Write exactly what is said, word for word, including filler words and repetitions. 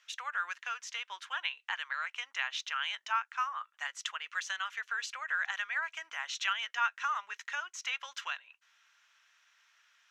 First order with code staple twenty at american giant dot com. That's twenty percent off your first order at american giant dot com with code staple twenty.